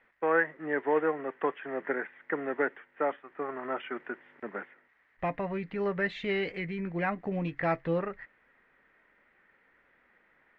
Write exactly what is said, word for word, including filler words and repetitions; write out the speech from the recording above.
Той ни е водил на точен адрес към небето, царството на нашия Отец Небесен. Папа Войтила беше един голям комуникатор.